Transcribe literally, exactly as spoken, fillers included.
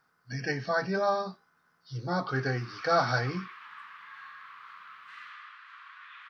你哋快啲啦！姨媽佢哋而家喺